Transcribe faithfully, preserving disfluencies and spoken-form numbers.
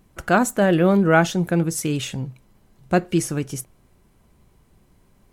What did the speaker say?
подкаста Learn Russian Conversation. Подписывайтесь.